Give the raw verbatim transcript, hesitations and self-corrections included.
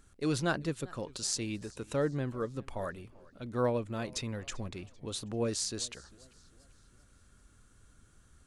It was not difficult to see that the third member of the party, a girl of nineteen or twenty, was the boy's sister.